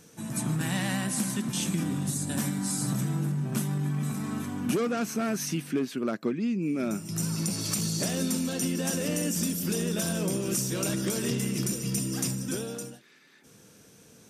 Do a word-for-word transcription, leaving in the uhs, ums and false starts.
Jodassin sifflait sur la colline. Elle m'a dit d'aller siffler là-haut sur la colline.